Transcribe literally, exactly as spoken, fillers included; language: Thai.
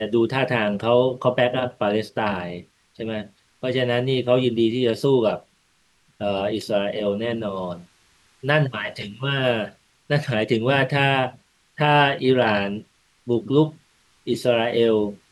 แต่ดูท่าทางเขาเขาแบ็กอัพปาเลสไตน์ใช่ไหมเพราะฉะนั้นนี่เขายินดีที่จะสู้กับเอ่ออิสราเอลแน่นอนนั่นหมายถึงว่านั่นหมายถึงว่าถ้าถ้าอิหร่านบุกรุกอิสราเอล